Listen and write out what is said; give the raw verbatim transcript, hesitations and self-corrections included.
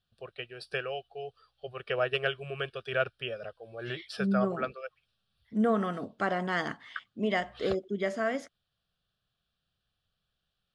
porque yo esté loco o porque vaya en algún momento a tirar piedra, como él se estaba No, burlando de mí. no, no, no, para nada. Mira, eh, tú ya sabes